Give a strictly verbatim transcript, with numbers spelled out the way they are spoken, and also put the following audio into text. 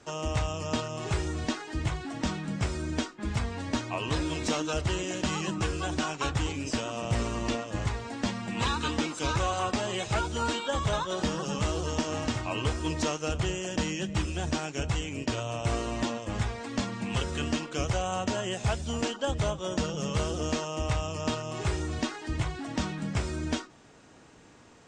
Alum mencaga diri tenah gadingsa makan kagaba hadu idakaba Alum mencaga diri tenah gadingsa makan kagaba hadu idakaba